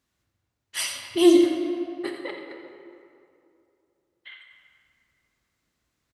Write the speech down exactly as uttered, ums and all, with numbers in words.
Y yo